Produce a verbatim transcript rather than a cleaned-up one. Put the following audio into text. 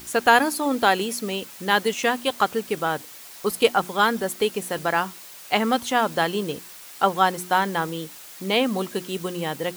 सतारह सौ उनतालीस में नादिर शाह के कत्ल के बाद उसके अफ़गान दस्ते के सरबराह अहमद शाह अब्दाली ने अफ़गानिस्तान नामी नए मुल्क की बुनियाद रखी।